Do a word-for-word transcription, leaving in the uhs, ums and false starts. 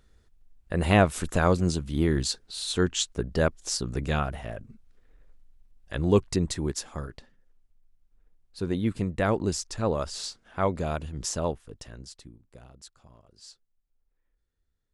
and have for thousands of years searched the depths of the Godhead and looked into its heart, so that you can doubtless tell us how God himself attends to God's cause.